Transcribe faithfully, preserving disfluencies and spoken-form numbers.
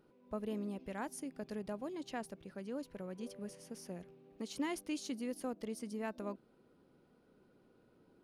по времени операций, которые довольно часто приходилось проводить в СССР. Начиная с тысяча девятьсот тридцать девятого года,